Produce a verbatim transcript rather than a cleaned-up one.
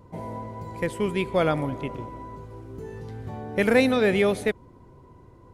Jesús dijo a la multitud: el reino de Dios se